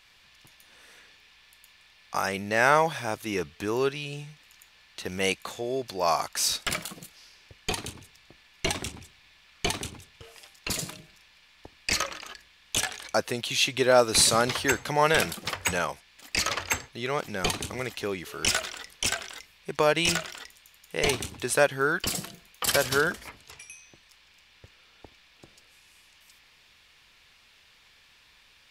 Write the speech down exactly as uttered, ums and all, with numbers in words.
I now have the ability to make coal blocks. I think you should get out of the sun. Here, come on in. No. You know what? No. I'm going to kill you first. Hey, buddy. Hey, does that hurt? Does that hurt?